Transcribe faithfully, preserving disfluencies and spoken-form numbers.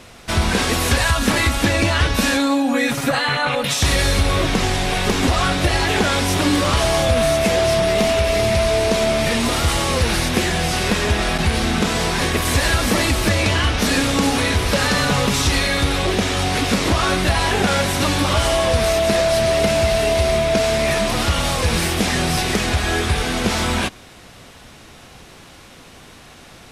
It's everything I do without you. The part that hurts the most is me. The most is you. It's everything I do without you. The part that hurts the most is me. The most is you.